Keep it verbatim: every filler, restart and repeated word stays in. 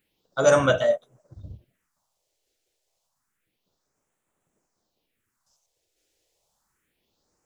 अगर हम बताएं तो।